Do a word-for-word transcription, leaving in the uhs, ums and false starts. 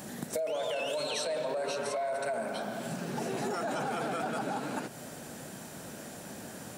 Felt like I'd won the same election five times.